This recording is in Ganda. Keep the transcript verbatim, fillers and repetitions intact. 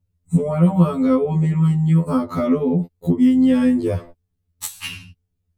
Muwala wange awoomerwa nnyo akalo ku byennyanja.